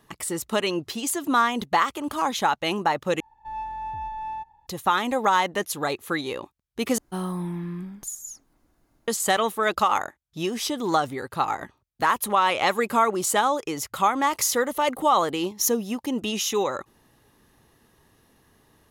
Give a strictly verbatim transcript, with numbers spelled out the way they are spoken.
is putting peace of mind back in car shopping by putting to find a ride that's right for you. Because Bones. Just settle for a car. You should love your car. That's why every car we sell is CarMax certified quality, so you can be sure.